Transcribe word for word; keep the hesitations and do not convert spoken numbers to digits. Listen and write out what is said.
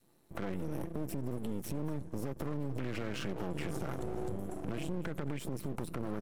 Украины. Эти и другие темы затронем в ближайшие полчаса. Начнем, как обычно, с выпуска новостей.